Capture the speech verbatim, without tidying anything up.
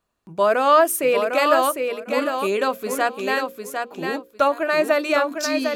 बरो सेल केलो म्हूण हेड ऑफिसांतल्यान खूब तोखणाय जाली आमची.